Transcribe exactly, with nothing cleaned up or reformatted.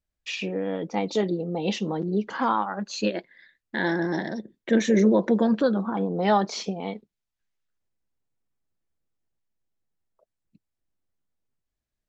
是在这里没什么依靠，而且，嗯、就是如果不工作的话也没有钱。